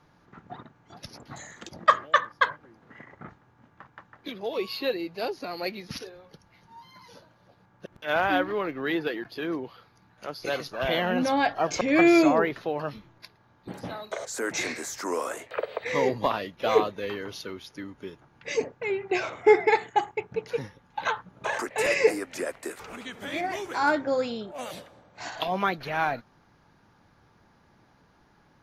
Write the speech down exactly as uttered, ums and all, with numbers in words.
Dude, holy shit, he does sound like he's two. Ah, everyone agrees that you're two. How sad is that? Parents Not are two. sorry for him. Search and destroy. Oh my god, they are so stupid. I know, right? Protect the objective. You're ugly. Oh my god.